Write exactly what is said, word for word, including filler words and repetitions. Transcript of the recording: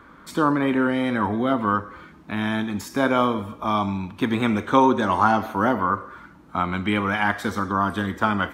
exterminator in or whoever, and instead of um, giving him the code that I'll have forever um, and be able to access our garage anytime, I